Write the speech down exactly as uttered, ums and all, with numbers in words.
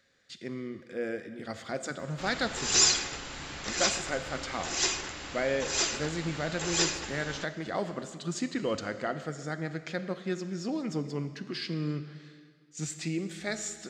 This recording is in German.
im, äh, in ihrer Freizeit auch noch weiterzubilden. Und das ist halt fatal. Weil, wer sich nicht weiterbildet, ja, der steigt nicht auf. Aber das interessiert die Leute halt gar nicht, weil sie sagen, ja, wir klemmen doch hier sowieso in so, so einem typischen System fest.